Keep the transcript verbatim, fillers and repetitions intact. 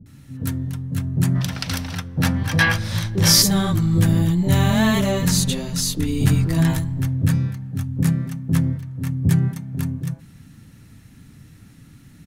The summer night has just begun.